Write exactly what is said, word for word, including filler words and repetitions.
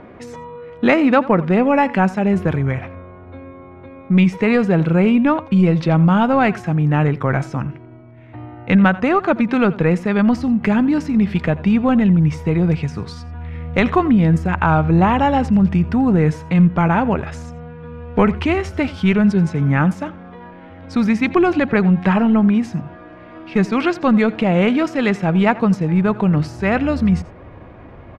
leído por Débora Cázares de Rivera. Misterios del reino y el llamado a examinar el corazón. En Mateo capítulo trece vemos un cambio significativo en el ministerio de Jesús. Él comienza a hablar a las multitudes en parábolas. ¿Por qué este giro en su enseñanza? Sus discípulos le preguntaron lo mismo. Jesús respondió que a ellos se les había concedido conocer los misterios